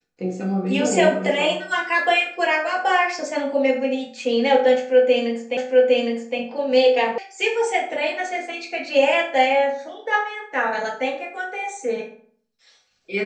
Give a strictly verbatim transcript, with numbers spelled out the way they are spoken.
Tem que ser uma vez E o ou seu outra treino só. acaba indo por água abaixo se você não comer bonitinho, né? O tanto de proteína que você tem, proteína que você tem que comer, carbo. Se você treina, você sente que a dieta é fundamental, ela tem que acontecer.